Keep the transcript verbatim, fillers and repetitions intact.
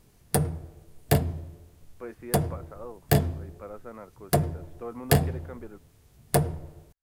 Pues sí, el pasado, ahí para sanar cositas. Todo el mundo quiere cambiar el